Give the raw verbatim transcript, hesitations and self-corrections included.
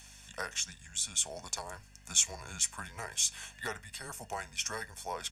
actually use this all the time. This one is pretty nice. You got to be careful buying these dragonflies